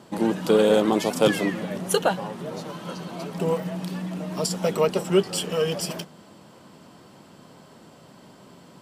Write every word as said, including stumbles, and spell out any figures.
gut äh, Mannschaft helfen. Super. Du hast bei Greuther Fürth äh, jetzt